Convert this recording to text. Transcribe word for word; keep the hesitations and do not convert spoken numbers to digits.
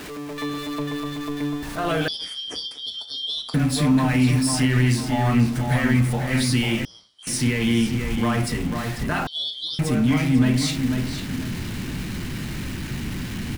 Hello, welcome to my series on preparing for F C E, C A E writing. That writing usually makes you